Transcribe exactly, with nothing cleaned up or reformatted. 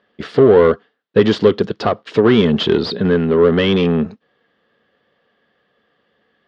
Before, they just looked at the top three inches and then the remaining